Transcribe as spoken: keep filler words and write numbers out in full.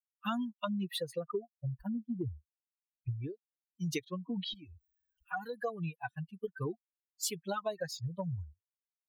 आं आंनि फिसाज्लाखौ हमथानो गिदों। बियो इन्जेक्सनखौ गियो आरो गावनि आखान्थिफोरखौ सिबलाबायगासिनो दंमोन।